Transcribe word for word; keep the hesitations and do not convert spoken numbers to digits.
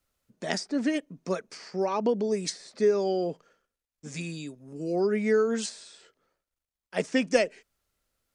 best of it, but probably still the Warriors. I think that